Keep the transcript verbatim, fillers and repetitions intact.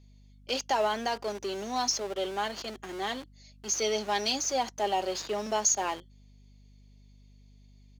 Esta banda continúa sobre el margen anal y se desvanece hasta la región basal.